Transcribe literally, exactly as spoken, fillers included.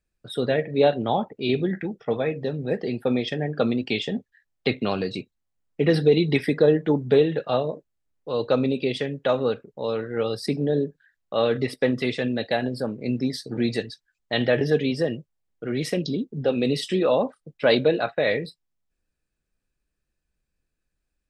so that we are not able to provide them with information and communication technology. It is very difficult to build a, a communication tower or a signal uh, dispensation mechanism in these regions. And that is the reason recently the Ministry of Tribal Affairs